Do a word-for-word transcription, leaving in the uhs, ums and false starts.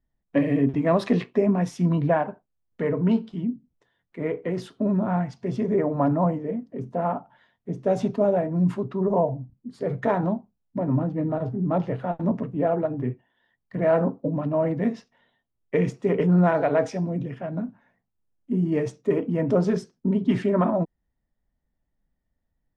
Eh, digamos que el tema es similar, pero Mickey, que es una especie de humanoide, está, está situada en un futuro cercano, bueno, más bien más, más lejano, porque ya hablan de crear humanoides este, en una galaxia muy lejana. Y, este, y entonces Mickey firma un